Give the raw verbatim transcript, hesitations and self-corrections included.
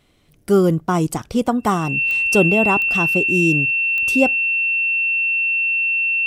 เกินไปจากที่ต้องการจนได้รับคาเฟอีนเทียบ